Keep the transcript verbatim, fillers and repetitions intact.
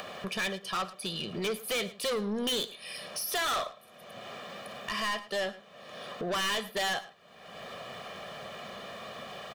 I'm trying to talk to you. Listen to me. So, I have to wise up.